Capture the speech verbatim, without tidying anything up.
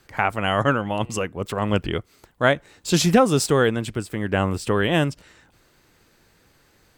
half an hour and her mom's like, what's wrong with you? Right? So she tells the story and then she puts her finger down and the story ends.